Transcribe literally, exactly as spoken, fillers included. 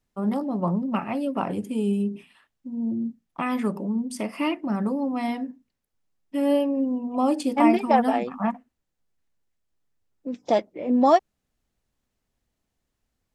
Rồi nếu mà vẫn mãi như vậy thì ừm, ai rồi cũng sẽ khác mà đúng không em? Thế mới chia Em tay biết thôi là đó vậy. hả? Thật, em mới